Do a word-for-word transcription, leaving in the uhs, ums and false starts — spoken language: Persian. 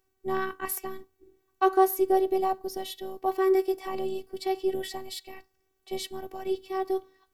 نه اصلاً. آکا سیگاری به لب گذاشت و با فندک طلایی کوچکی روشنش کرد. چشما رو باریک کرد و